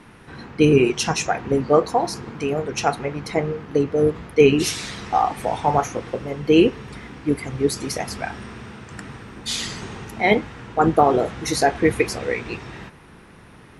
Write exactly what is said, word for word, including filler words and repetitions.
they charge by labor cost. They want to charge maybe ten labor days uh, for how much for per man day. You can use this as well. And one dollar, which is like prefix already.